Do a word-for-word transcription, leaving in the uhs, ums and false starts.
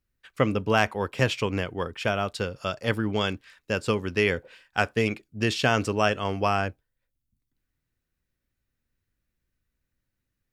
from the Black Orchestral Network. Shout out to uh, everyone that's over there. I think this shines a light on why